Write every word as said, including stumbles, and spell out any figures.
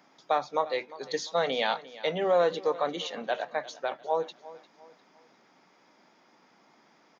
spasmodic dysphonia, a neurological condition that affects the quality